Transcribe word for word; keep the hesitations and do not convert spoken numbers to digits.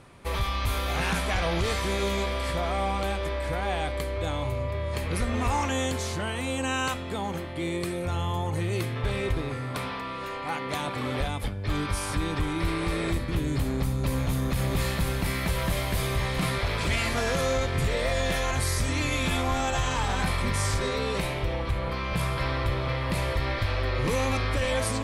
I gotta wake up, call at the crack of dawn. There's a morning train I'm gonna get on. Hey baby, I got the Alphabet City blues. Came up here to see what I could see. Oh, but there's